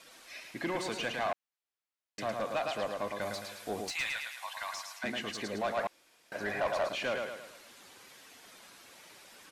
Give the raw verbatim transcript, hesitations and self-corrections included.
You can also check out type up That's Right Podcast or T F F Podcast. Make sure to give a like. It really helps out the show.